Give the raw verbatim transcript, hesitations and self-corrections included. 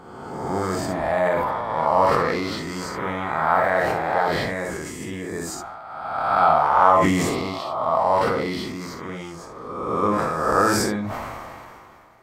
have all the H D screen. I actually got a chance to see this. Uh, how these uh, all the H D screens look in person.